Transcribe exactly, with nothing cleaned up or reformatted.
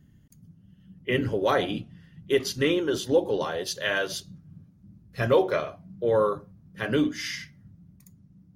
In Hawaii, its name is localized as Panoka or Panouche.